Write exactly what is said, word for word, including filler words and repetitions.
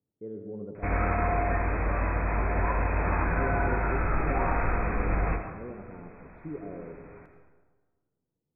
It is one of the best. Hour and a half, two hours.